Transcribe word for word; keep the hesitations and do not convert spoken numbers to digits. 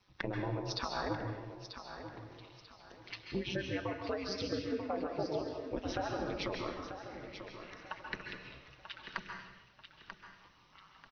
In a moment's time, we should be able to place three on the pole with a Saturn controller.